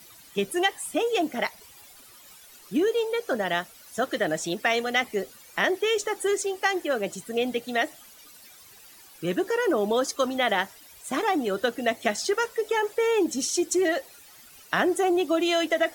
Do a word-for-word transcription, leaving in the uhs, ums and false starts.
月額せんえんから。ユーリンネットなら速度の心配もなく安定した通信環境が実現できます。ウェブからのお申し込みならさらにお得なキャッシュバックキャンペーン実施中。安全にご利用いただく